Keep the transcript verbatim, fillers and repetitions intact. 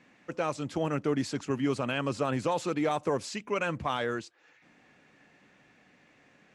four thousand two hundred thirty-six reviews on Amazon. He's also the author of Secret Empires.